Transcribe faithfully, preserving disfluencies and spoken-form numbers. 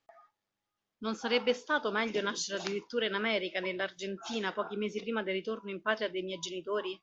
Non sarebbe stato meglio nascere addirittura in America, nell'Argentina, pochi mesi prima del ritorno in patria dei miei genitori?